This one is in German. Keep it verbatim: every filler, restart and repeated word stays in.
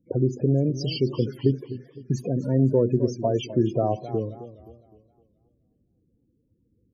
Der palästinensische Konflikt ist ein eindeutiges Beispiel dafür.